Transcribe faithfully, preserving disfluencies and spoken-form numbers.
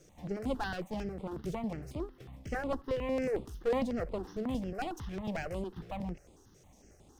좀 해봐야지 하는 그런 부정 방송 그런 것들을 보여주는 어떤 분위기나 장르 마련이 됐다면